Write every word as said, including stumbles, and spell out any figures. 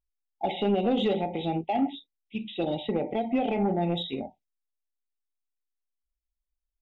Els senadors i els representants fixen la seva pròpia remuneració.